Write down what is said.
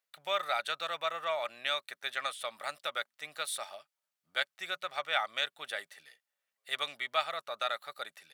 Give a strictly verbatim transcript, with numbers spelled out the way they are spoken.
ଆକବର ରାଜଦରବାରର ଅନ୍ୟ କେତେଜଣ ସମ୍ଭ୍ରାନ୍ତ ବ୍ୟକ୍ତିଙ୍କ ସହ ବ୍ୟକ୍ତିଗତ ଭାବେ ଆମେରକୁ ଯାଇଥିଲେ ଏବଂ ବିବାହର ତଦାରଖ କରିଥିଲେ।